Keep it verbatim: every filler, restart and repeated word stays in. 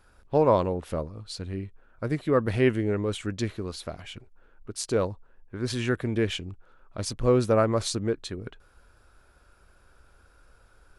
"Hold on, old fellow," said he. "I think you are behaving in a most ridiculous fashion. But still, if this is your condition, I suppose that I must submit to it."